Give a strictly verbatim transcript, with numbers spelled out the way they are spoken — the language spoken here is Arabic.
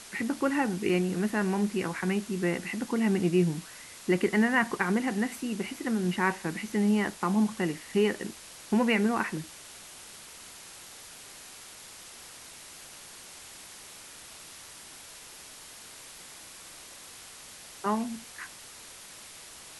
باحب آكلها ب يعني مثلًا مامتي أو حماتي ب باحب آكلها من إيديهم، لكن إن أنا أك أعملها بنفسي باحس إن مش عارفة، باحس إن هي طعمها مختلف، هي هُم بيعملوها أحلى. آه.